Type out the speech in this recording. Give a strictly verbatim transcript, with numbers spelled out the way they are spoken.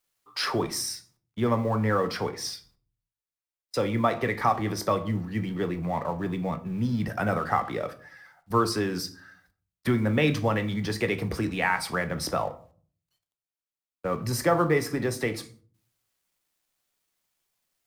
choice. You have a more narrow choice. So you might get a copy of a spell you really, really want or really want, need another copy of, versus doing the mage one and you just get a completely ass random spell. So discover basically just states